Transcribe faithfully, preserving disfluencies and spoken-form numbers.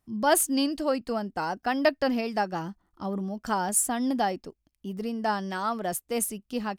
bus ನಿಂತ್ಹೋಯ್ತು ಅಂತ conductor ಹೇಳ್ದಾಗ ಅವ್ರ್ ಮುಖ ಸಣ್ಣದಾಯ್ತು, ಇದ್ರಿಂದ ನಾವ್ ರಸ್ತೆ ಸಿಕ್ಕಿಹಾಕಿ